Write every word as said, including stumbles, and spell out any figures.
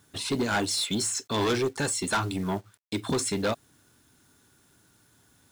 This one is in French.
Le tribunal fédéral suisse rejeta ces arguments et procéda